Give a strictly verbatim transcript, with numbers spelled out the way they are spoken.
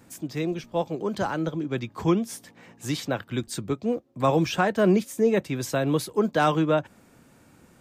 Themen gesprochen, unter anderem über die Kunst, sich nach Glück zu bücken, warum Scheitern nichts Negatives sein muss und darüber,